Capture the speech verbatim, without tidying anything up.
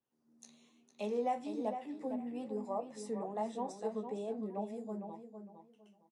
Elle est la ville la plus polluée d'Europe selon l'Agence européenne de l'environnement.